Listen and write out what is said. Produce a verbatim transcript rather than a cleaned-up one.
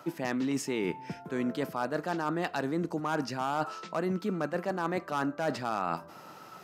Family से। तो इनके फादर का नाम है अरविंद कुमार झा और इनकी मदर का नाम है कांता झा।